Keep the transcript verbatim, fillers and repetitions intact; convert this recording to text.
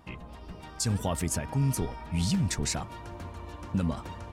将花费在工作与应酬上，那么